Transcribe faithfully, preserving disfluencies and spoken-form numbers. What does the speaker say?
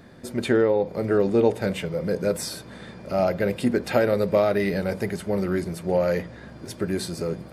This material under a little tension, that's uh, going to keep it tight on the body, and I think it's one of the reasons why this produces a,